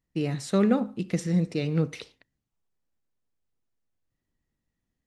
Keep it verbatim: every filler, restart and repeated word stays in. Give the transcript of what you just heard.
Sentía solo y que se sentía inútil.